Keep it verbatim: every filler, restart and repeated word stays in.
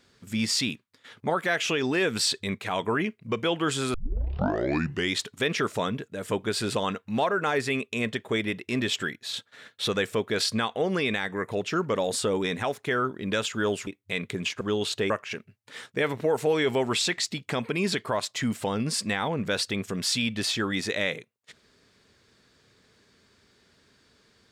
V C. Mark actually lives in Calgary, but Builders is a based venture fund that focuses on modernizing antiquated industries. So they focus not only in agriculture, but also in healthcare, industrials, and real estate construction. They have a portfolio of over sixty companies across two funds now, investing from seed to Series A.